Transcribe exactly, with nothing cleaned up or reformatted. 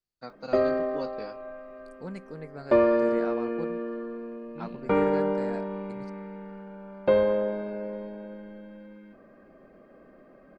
karakternya tuh kuat ya. Unik unik banget dari awal pun hmm. aku pikir kan kayak